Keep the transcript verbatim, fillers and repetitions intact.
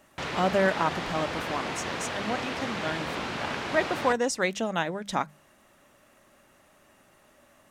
other a cappella performances and what you can learn from that. Right before this, Rachel and I were talking